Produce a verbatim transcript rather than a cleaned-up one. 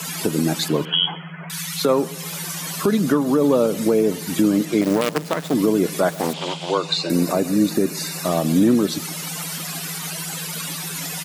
to the next location. So pretty guerrilla way of doing A I. Well, it's actually really effective. It works, and I've used it um, numerous